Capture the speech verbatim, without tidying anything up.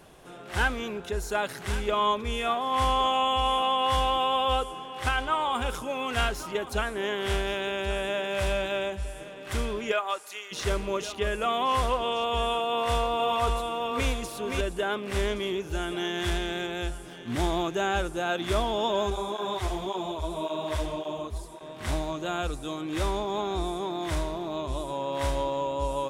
همین که سختی ها میاد پناه خون است یه تنه، توی آتیش مشکلات میسوزه دم نمیزنه. مادر دریاست، مادر دنیا،